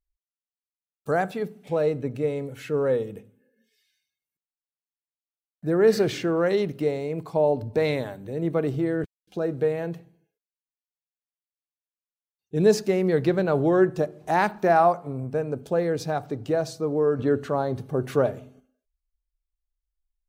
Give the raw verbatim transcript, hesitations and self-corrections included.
Perhaps you've played the game charade. There is a charade game called Band. Anybody here played Band? In this game, you're given a word to act out, and then the players have to guess the word you're trying to portray.